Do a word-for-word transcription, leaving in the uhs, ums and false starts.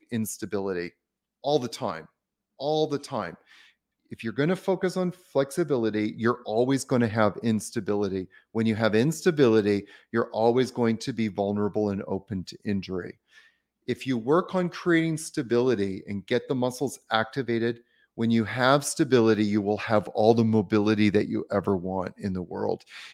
instability all the time, all the time. If you're going to focus on flexibility, you're always going to have instability. When you have instability, you're always going to be vulnerable and open to injury. If you work on creating stability and get the muscles activated, when you have stability, you will have all the mobility that you ever want in the world.